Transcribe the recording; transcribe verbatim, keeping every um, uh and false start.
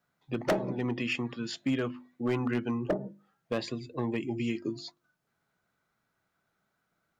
They bring limitations to the speed of wind-driven vessels and vehicles.